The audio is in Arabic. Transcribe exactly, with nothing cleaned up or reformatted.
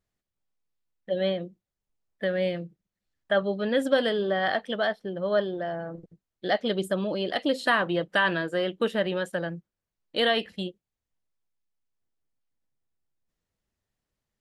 تمام. تمام. طب وبالنسبة للأكل بقى في اللي هو ال- الأكل بيسموه ايه، الأكل الشعبي بتاعنا زي الكشري مثلا، ايه رأيك فيه؟